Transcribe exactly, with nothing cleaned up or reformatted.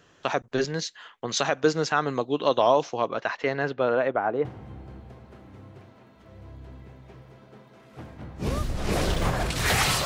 صاحب بيزنس، وانا صاحب بيزنس هعمل مجهود اضعاف وهبقى تحتيها ناس براقب عليها.